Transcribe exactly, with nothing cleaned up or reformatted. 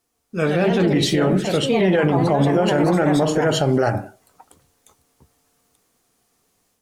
Les grans ambicions respiren incòmodes en una atmosfera semblant.